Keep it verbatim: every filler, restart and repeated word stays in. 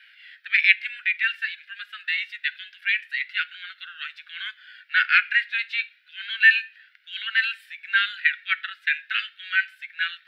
তবে এটি মু ডিটেলস ইনফরমেশন দেইছি দেখুন ফ্রেন্ডস এটি আপনাদের রয়েছে কোন না অ্যাড্রেস রয়েছে colonel colonel signal headquarter central command signal